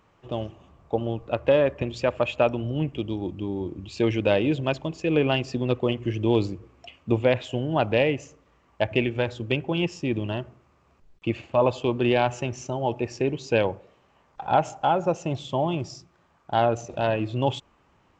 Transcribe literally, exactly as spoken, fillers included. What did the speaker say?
então, como até tendo se afastado muito do, do, do seu judaísmo, mas quando você lê lá em dois Coríntios doze, do verso um a dez, é aquele verso bem conhecido, né? Que fala sobre a ascensão ao terceiro céu. As, as ascensões, as, as noções